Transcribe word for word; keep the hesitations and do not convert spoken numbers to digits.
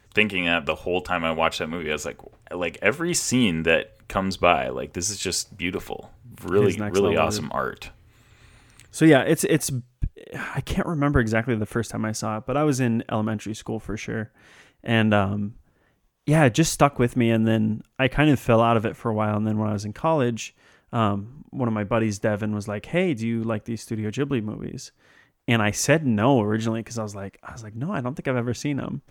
thinking that the whole time I watched that movie. I was like, like every scene that comes by, like this is just beautiful. Really, really awesome level. art. So yeah, it's it's. I can't remember exactly the first time I saw it, but I was in elementary school for sure, and um, yeah, it just stuck with me. And then I kind of fell out of it for a while. And then when I was in college, um, one of my buddies, Devin, was like, "Hey, do you like these Studio Ghibli movies?" And I said no originally because I was like, I was like, no, I don't think I've ever seen them.